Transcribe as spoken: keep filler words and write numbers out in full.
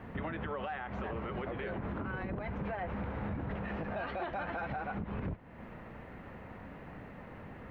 You wanted to relax a little bit. What did okay. you do? I went to bed.